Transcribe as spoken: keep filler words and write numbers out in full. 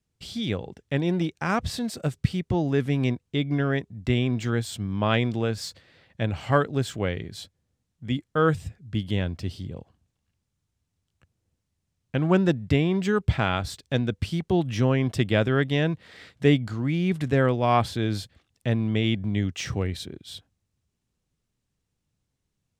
healed. And in the absence of people living in ignorant, dangerous, mindless, and heartless ways, the earth began to heal. And when the danger passed and the people joined together again, they grieved their losses and made new choices.